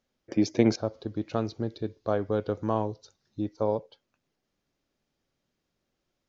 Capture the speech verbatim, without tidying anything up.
These things have to be transmitted by word of mouth, he thought.